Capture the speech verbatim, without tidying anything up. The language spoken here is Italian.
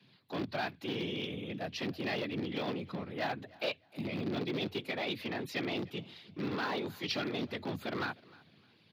contratti da centinaia di milioni con Riyadh e, e non dimenticherei i finanziamenti mai ufficialmente confermati.